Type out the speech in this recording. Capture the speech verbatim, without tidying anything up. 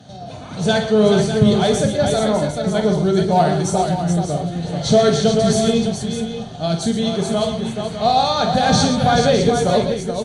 Zach throws P ice, I guess? I don't know. Because that goes really far and they stop him from doing stuff. Charge, jump to C. Uh, two B, good stuff. Ah, dash in five A, good stuff.